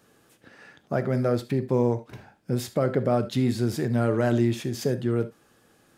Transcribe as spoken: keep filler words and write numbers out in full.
Like when those people spoke about Jesus in a rally, she said, "You're a